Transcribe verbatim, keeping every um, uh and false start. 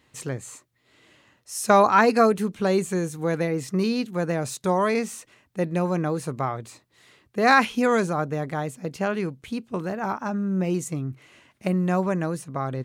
Useless. So I go to places where there is need, where there are stories that no one knows about. There are heroes out there, guys. I tell you, people that are amazing and no one knows about it.